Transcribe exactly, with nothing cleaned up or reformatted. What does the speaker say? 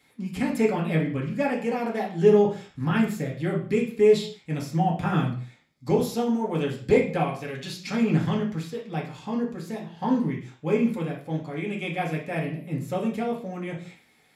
You can't take on everybody. You got to get out of that little mindset. You're a big fish in a small pond. Go somewhere where there's big dogs that are just training one hundred percent, like one hundred percent hungry, waiting for that phone call. You're going to get guys like that in, in Southern California,